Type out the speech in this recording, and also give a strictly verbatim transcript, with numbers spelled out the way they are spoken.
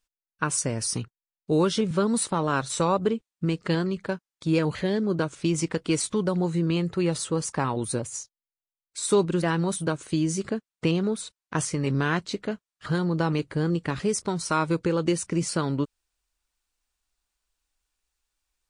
Acessem. Hoje vamos falar sobre mecânica, que é o ramo da física que estuda o movimento e as suas causas. Sobre os ramos da física, temos a cinemática, ramo da mecânica responsável pela descrição do